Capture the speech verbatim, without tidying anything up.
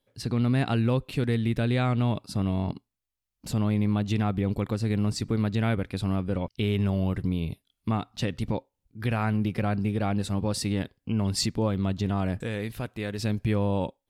secondo me all'occhio dell'italiano sono, sono inimmaginabili, è un qualcosa che non si può immaginare perché sono davvero enormi, ma cioè tipo grandi grandi grandi, sono posti che non si può immaginare. Eh, infatti ad esempio